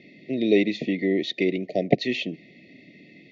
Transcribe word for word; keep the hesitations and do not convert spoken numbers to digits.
in the ladies figure skating competition.